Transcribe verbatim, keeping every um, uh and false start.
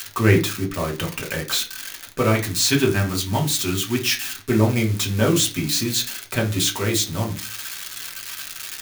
Great, replied Doctor X, but I consider them as monsters which, belonging to no species, can disgrace none.